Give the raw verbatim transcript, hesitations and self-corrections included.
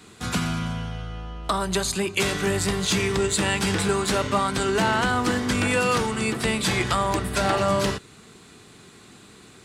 Unjustly in prison, she was hanging close up on the line when the only thing she owned fell over.